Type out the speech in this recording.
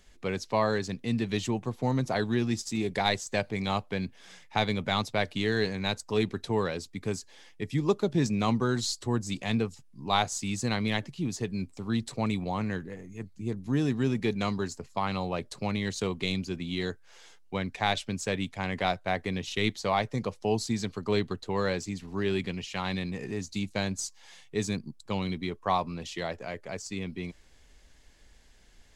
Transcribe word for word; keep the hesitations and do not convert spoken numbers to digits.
But as far as an individual performance, I really see a guy stepping up and having a bounce back year, and that's Gleyber Torres. Because if you look up his numbers towards the end of last season, I mean, I think he was hitting three twenty-one, or he had, he had really, really good numbers the final like twenty or so games of the year when Cashman said he kind of got back into shape. So I think a full season for Gleyber Torres, he's really going to shine, and his defense isn't going to be a problem this year. I, I, I see him being